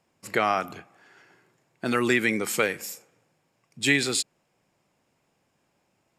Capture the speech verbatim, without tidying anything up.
of God, and they're leaving the faith. Jesus